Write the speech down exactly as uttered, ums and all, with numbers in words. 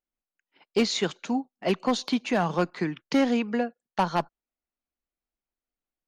Et surtout, elle constitue un recul terrible par rapport